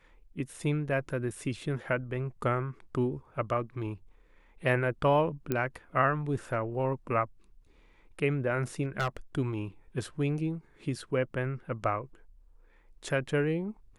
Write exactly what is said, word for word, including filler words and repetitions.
It seemed that a decision had been come to about me, and a tall black arm with a war club came dancing up to me, swinging his weapon about, chattering